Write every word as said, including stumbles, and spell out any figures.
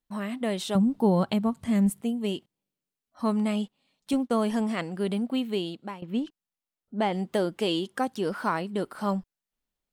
Hóa đời sống của Epoch Times tiếng Việt. Hôm nay, chúng tôi hân hạnh gửi đến quý vị bài viết Bệnh tự kỷ có chữa khỏi được không?